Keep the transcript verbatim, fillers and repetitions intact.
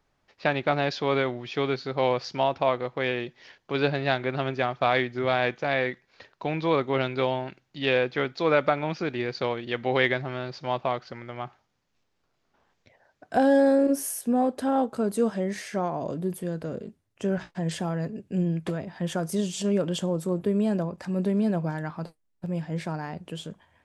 像你刚才说的，午休的时候 small talk 会不是很想跟他们讲法语之外，在工作的过程中，也就坐在办公室里的时候，也不会跟他们 small talk 什么的吗？嗯，small talk 就很少，就觉得就是很少人，嗯，对，很少。即使是有的时候我坐对面的，他们对面的话，然后他们也很少来，就是。